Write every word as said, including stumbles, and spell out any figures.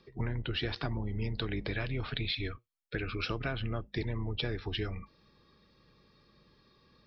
un entusiasta movimiento literario frisio, pero sus obras no obtienen mucha difusión.